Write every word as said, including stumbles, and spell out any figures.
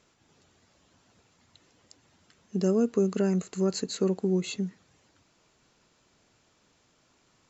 давай поиграем в двадцать сорок восемь